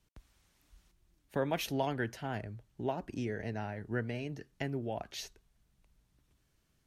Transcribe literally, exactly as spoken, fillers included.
For a much longer time, Lop-Ear and I remained and watched.